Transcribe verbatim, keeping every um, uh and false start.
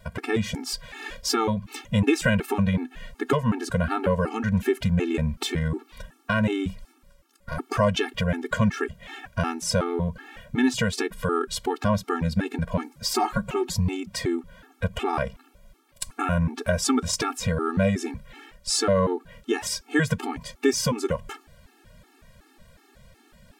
applications. So in this round of funding, the government is going to hand over one hundred fifty million to any uh, project around the country. And so Minister of State for Sport Thomas Byrne is making the point that soccer clubs need to apply. And uh, some of the stats here are amazing. So yes, here's the point. This sums it up.